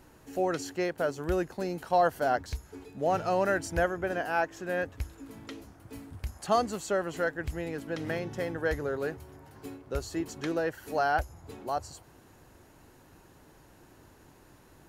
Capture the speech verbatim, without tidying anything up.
Ford Escape has a really clean Carfax. One owner, it's never been in an accident. Tons of service records, meaning it's been maintained regularly. Those seats do lay flat. Lots of